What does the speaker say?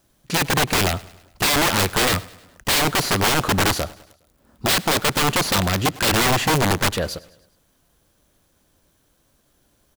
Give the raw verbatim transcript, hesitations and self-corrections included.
कितें केलां तें हांवें आयकलां तें आमकां सगळ्यांक खबर आसा, मात म्हाका तांच्या सामाजीक कार्यां विशीं उलोवपाचें आसा.